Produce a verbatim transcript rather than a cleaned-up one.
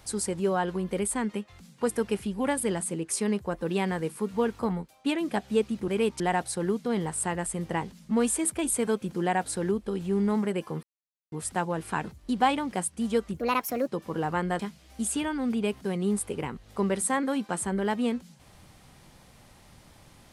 sucedió algo interesante, puesto que figuras de la selección ecuatoriana de fútbol como Piero Hincapié titular absoluto en la saga central, Moisés Caicedo titular absoluto y un hombre de confianza, Gustavo Alfaro, y Byron Castillo titular absoluto por la banda, hicieron un directo en Instagram, conversando y pasándola bien,